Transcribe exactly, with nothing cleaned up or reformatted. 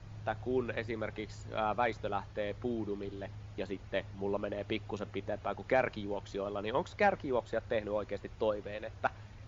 että kun esimerkiksi ää, väistö lähtee puudumille ja sitten mulla menee pikkusen pitempään kuin kärkijuoksijoilla, niin onko kärkijuoksijat tehnyt oikeasti toiveen, että